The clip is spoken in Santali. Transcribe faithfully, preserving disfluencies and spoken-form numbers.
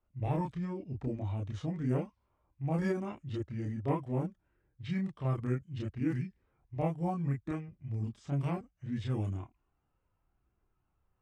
ᱵᱷᱟᱨᱚᱛᱤᱭᱚ ᱩᱯᱚᱢᱚᱦᱟᱫᱤᱥᱚᱢ ᱨᱮᱭᱟᱜ ᱢᱟᱨᱮᱭᱟᱱᱟᱜ ᱡᱟᱹᱛᱤᱭᱟᱹᱨᱤ ᱵᱟᱜᱽᱣᱟᱱ ᱡᱤᱢ ᱠᱚᱨᱵᱮᱴ ᱡᱟᱹᱛᱤᱭᱟᱹᱨᱤ ᱵᱟᱜᱽᱣᱟᱱ ᱢᱤᱫᱴᱟᱝ ᱢᱩᱲᱩᱫ ᱥᱟᱸᱜᱷᱟᱨ ᱨᱤᱡᱷᱟᱹᱣ ᱟᱱᱟᱜ ᱾